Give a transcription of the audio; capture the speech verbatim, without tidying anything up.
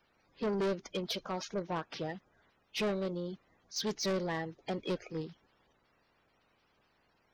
He lived in Czechoslovakia, Germany, Switzerland, and Italy.